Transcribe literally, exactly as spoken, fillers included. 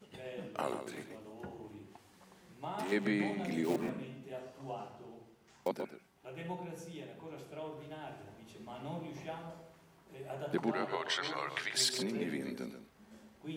altri. Ebbe gli uomini attuato. La democrazia è una cosa straordinaria, dice, ma non riusciamo ad attuare. Det borde ha hört sig för kviskning i vinden.